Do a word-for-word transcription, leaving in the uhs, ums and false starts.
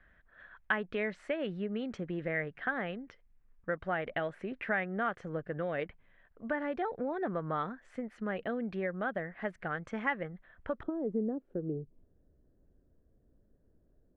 "I dare say you mean to be very kind," replied Elsie, trying not to look annoyed. "But I don't want a mamma, since my own dear mother has gone to heaven. Papa is enough for me."